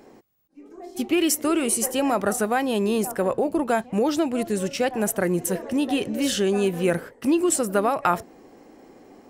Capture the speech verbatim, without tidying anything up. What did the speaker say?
Теперь историю системы образования Ненецкого округа можно будет изучать на страницах книги «Движение вверх». Книгу создавал автор.